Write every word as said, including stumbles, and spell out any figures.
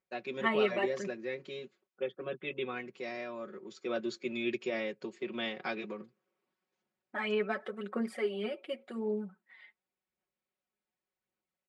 ताकि मेरे हाँ, को ये बात आइडियाज़ तो लग जाएँ कि कस्टमर की डिमांड क्या है और उसके बाद उसकी नीड क्या है, तो फिर मैं आगे बढ़ूँ। हाँ, ये बात तो बिल्कुल सही है कि तू